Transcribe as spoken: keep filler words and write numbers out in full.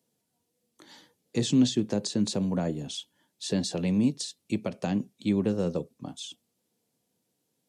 És una ciutat sense muralles, sense límits i per tant lliure de dogmes.